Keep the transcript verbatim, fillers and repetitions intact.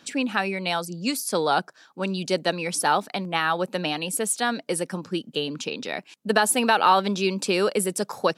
between how your nails used to look when you did them yourself and now with the Mani system is a complete game changer. The best thing about Olive and June too is it's a quick